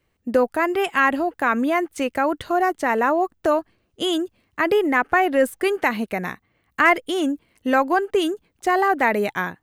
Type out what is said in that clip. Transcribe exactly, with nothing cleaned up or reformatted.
ᱫᱳᱠᱟᱱ ᱨᱮ ᱟᱨᱦᱚᱸ ᱠᱟᱹᱢᱤᱭᱟᱱ ᱪᱮᱠᱼᱟᱣᱩᱴ ᱦᱚᱨᱟ ᱪᱟᱞᱟᱣ ᱚᱠᱛᱚ ᱤᱧ ᱟᱹᱰᱤ ᱱᱟᱯᱟᱭ ᱨᱟᱹᱥᱠᱟᱹᱧ ᱛᱟᱦᱮᱸ ᱠᱟᱱᱟ ᱟᱨ ᱤᱧ ᱞᱚᱜᱚᱱ ᱛᱤᱧ ᱪᱟᱞᱟᱣ ᱫᱟᱲᱮᱭᱟᱜᱼᱟ ᱾